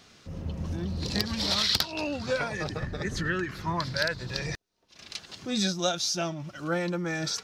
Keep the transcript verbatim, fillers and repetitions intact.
Oh god, it's really falling bad today. We just left some random ass